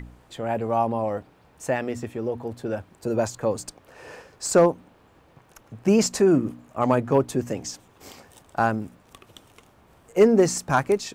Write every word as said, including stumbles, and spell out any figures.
it's your Adorama or Sammy's if you're local to the, to the West Coast. So these two are my go-to things. Um, in this package,